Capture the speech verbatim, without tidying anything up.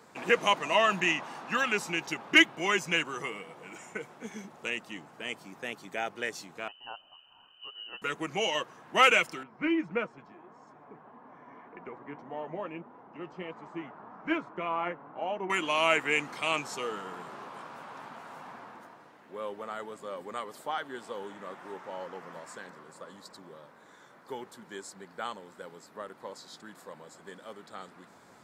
Hip-hop and R and B, you're listening to Big Boy's Neighborhood. Thank you. Thank you. Thank you. God bless you. God. Back with more right after these messages. And don't forget, tomorrow morning, your chance to see this guy all the way live in concert. Well, when I was uh, when I was five years old, you know, I grew up all over Los Angeles. I used to uh, go to this McDonald's that was right across the street from us, and then other times we